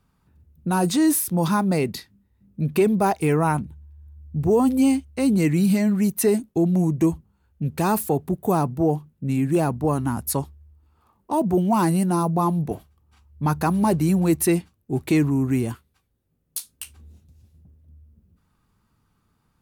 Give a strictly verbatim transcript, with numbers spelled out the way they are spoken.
Narges Mohammed nke mba Iran bụ onye enyere ihe nrite omeudo nke afọ puku abụọ na iri abụọ na atọ. Ọ bụ nwaanyị na-agba mbọ maka mmadụ inweta oke ruru ya.